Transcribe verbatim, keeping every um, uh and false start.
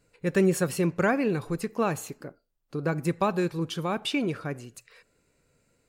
Это не совсем правильно, хоть и классика. Туда, где падают, лучше вообще не ходить.